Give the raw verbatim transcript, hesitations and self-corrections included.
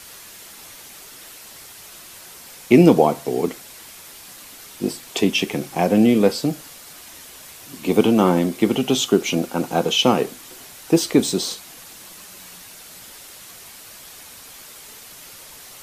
In the whiteboard, the teacher can add a new lesson, give it a name, give it a description, and add a shape. This gives us